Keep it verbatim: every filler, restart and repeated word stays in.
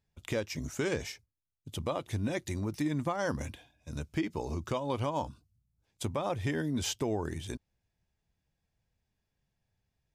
Catching fish, it's about connecting with the environment and the people who call it home. It's about hearing the stories and